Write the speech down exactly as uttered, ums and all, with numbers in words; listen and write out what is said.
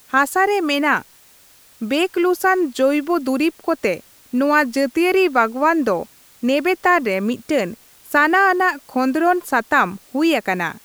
ᱦᱟᱥᱟ ᱨᱮ ᱢᱮᱱᱟᱜ ᱵᱮᱠᱚᱞᱩᱥᱟᱱ ᱡᱚᱭᱵᱚ ᱫᱩᱨᱤᱵᱽ ᱠᱚᱛᱮ ᱱᱚᱣᱟ ᱡᱟᱹᱛᱤᱭᱟᱹᱨᱤ ᱵᱟᱜᱽᱣᱟᱱ ᱫᱚ ᱱᱮᱵᱮᱛᱟᱨ ᱨᱮ ᱢᱤᱫᱴᱟᱝ ᱥᱟᱱᱟ ᱟᱱᱟᱜ ᱠᱷᱚᱸᱫᱽᱨᱚᱱ ᱥᱟᱛᱟᱢ ᱦᱩᱭ ᱟᱠᱟᱱᱟ ᱾